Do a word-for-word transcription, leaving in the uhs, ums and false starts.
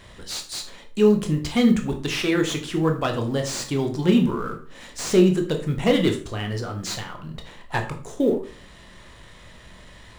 Lists, ill-content with the share secured by the less skilled laborer, say that the competitive plan is unsound. At the core,